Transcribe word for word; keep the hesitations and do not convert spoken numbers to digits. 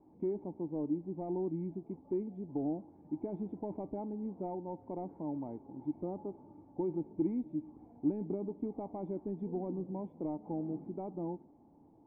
esqueça suas origens e valorize o que tem de bom e que a gente possa até amenizar o nosso coração, Maicon, de tantas coisas tristes, lembrando que o Tapajé tem de bom a nos mostrar como cidadãos